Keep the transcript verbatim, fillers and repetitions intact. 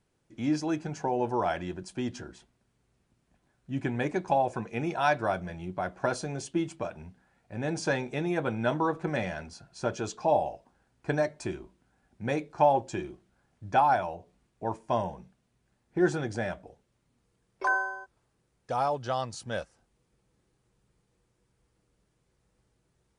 Easily control a variety of its features. You can make a call from any iDrive menu by pressing the speech button and then saying any of a number of commands such as call, connect to, make call to, dial, or phone. Here's an example. Dial John Smith.